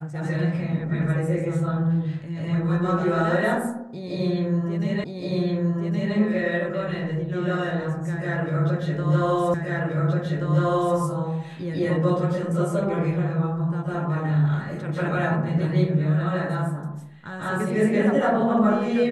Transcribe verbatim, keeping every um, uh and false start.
canciones que me parece que son eh, muy motivadoras y tienen, y tienen que ver con el estilo de la música del rock ochentoso, rock ochentoso y el pop ochentoso, porque es lo que más me gusta para echar para mantener limpio, ¿no?, la casa. Así que si querés te la pongo a partir.